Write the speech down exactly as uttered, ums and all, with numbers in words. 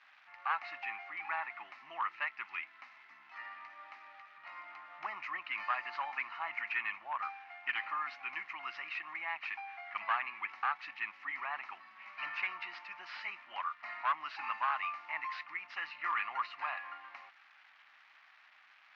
Oxygen free radical more effectively. When drinking by dissolving hydrogen in water, it occurs the neutralization reaction, combining with oxygen free radical, and changes to the safe water, harmless in the body, and excretes as urine or sweat.